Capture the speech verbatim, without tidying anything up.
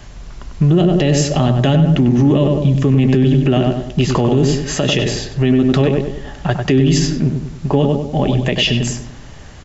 Blood tests are done to rule out inflammatory blood disorders such as rheumatoid arthritis, gout, or infections.